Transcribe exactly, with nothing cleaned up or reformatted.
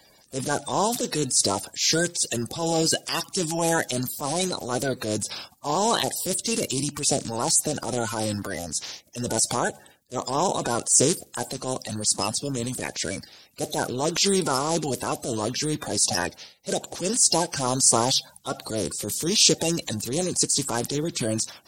They've got all the good stuff, shirts and polos, activewear, and fine leather goods, all at fifty to eighty percent less than other high-end brands. And the best part? They're all about safe, ethical, and responsible manufacturing. Get that luxury vibe without the luxury price tag. Hit up quince.com slash upgrade for free shipping and three sixty-five day returns